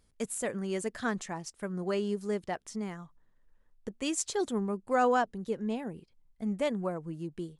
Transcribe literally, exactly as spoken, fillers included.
It certainly is a contrast from the way you've lived up to now. But these children will grow up and get married, and then where will you be?